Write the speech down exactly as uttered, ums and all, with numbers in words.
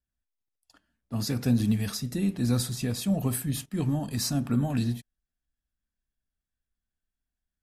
Dans certaines universités, des associations refusent purement et simplement les étudiants.